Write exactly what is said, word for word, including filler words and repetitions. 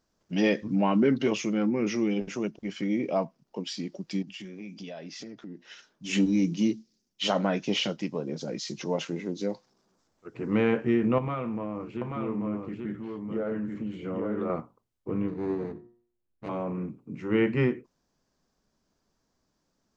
Mais moi-même, personnellement, j'aurais, j'aurais préféré, à- comme si écouter du reggae haïtien que du reggae jamaïcain chanté par les Haïtiens. Tu vois ce que je veux dire? Ok, mais et normalement, j'ai pu remarquer qu'il y a une fusion là au niveau euh, du reggae.